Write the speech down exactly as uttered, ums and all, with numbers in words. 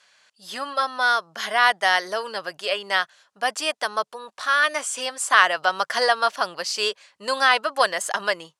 ꯌꯨꯝ ꯑꯃ ꯚꯥꯔꯥꯗ ꯂꯧꯅꯕꯒꯤ ꯑꯩꯅ ꯕꯖꯦꯠꯇ ꯃꯄꯨꯡ ꯐꯥꯅ ꯁꯦꯝ ꯁꯥꯔꯕ ꯃꯈꯜ ꯑꯃ ꯐꯪꯕꯁꯤ ꯅꯨꯡꯉꯥꯏꯕ ꯕꯣꯅꯁ ꯑꯃꯅꯤ꯫